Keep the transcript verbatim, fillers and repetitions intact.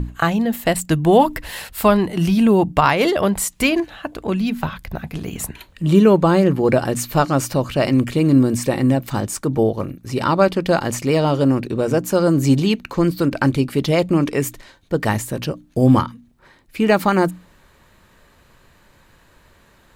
Eine feste Burg von Lilo Beil und den hat Uli Wagner gelesen. Lilo Beil wurde als Pfarrerstochter in Klingenmünster in der Pfalz geboren. Sie arbeitete als Lehrerin und Übersetzerin, sie liebt Kunst und Antiquitäten und ist begeisterte Oma. Viel davon hat